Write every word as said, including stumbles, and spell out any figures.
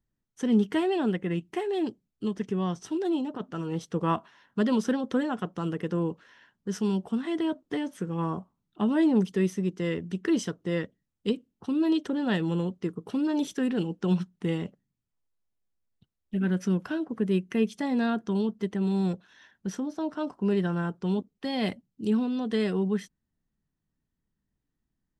それにかいめなんだけど、いっかいめの時はそんなにいなかったのね、人が。まあでもそれも取れなかったんだけど、で、その、この間やったやつがあまりにも人いすぎてびっくりしちゃって、え、こんなに取れないものっていうか、こんなに人いるのって思って、だからそう、韓国で一回行きたいなと思ってても、そもそも韓国無理だなと思って、日本ので応募し